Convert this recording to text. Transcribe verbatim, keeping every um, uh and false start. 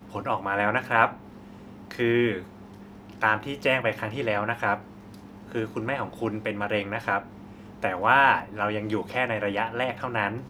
ผลออกมาแล้วนะครับคือตามที่แจ้งไปครั้งที่แล้วนะครับคือคุณแม่ของคุณเป็นมะเร็งนะครับแต่ว่าเรายังอยู่แค่ในระยะแรกเท่านั้น